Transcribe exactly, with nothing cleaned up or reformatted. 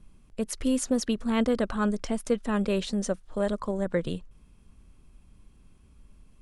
Its peace must be planted upon the tested foundations of political liberty.